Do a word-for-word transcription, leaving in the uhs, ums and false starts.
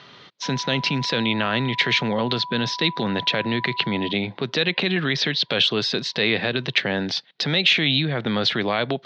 Since nineteen seventy-nine, Nutrition World has been a staple in the Chattanooga community, with dedicated research specialists that stay ahead of the trends to make sure you have the most reliable